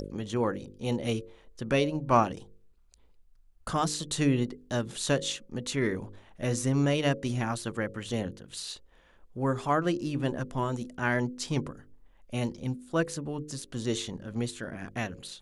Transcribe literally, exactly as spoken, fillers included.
majority in a debating body constituted of such material as then made up the House of Representatives, were hardly even upon the iron temper and inflexible disposition of Mister Adams.